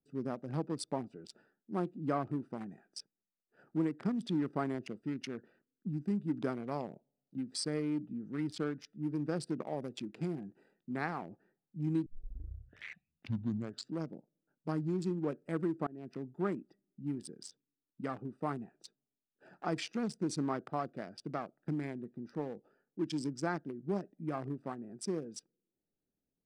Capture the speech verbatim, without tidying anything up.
without the help of sponsors like Yahoo Finance. When it comes to your financial future, you think you've done it all. You've saved, you've researched, you've invested all that you can. Now, you need to the next level by using what every financial great uses, Yahoo Finance. I've stressed this in my podcast about command and control, which is exactly what Yahoo Finance is.